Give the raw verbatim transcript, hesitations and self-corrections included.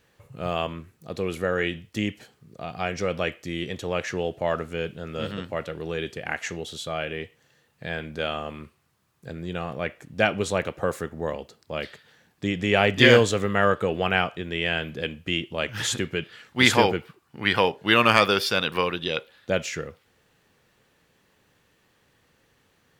Um, I thought it was very deep. Uh, I enjoyed like the intellectual part of it and the, mm-hmm. the part that related to actual society, and um, and you know, like that was like a perfect world. Like the the ideals yeah. of America won out in the end and beat like the stupid. we the hope. Stupid... We hope. We don't know how the Senate voted yet. That's true.